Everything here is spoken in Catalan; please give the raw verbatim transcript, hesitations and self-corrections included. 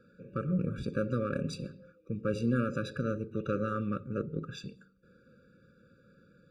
per la Universitat de València. Compagina la tasca de diputada amb l'advocacia.